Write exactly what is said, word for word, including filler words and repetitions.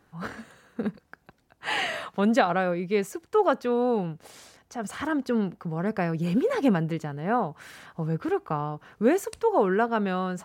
뭔지 알아요. 이게 습도가 좀 참 사람 좀 그 뭐랄까요 예민하게 만들잖아요. 어, 왜 그럴까? 왜 습도가 올라가면